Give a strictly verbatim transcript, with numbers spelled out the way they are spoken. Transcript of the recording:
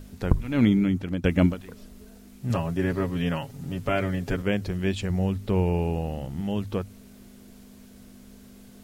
Non è un, un intervento a gamba tesa? No, direi proprio di no. Mi pare un intervento invece molto molto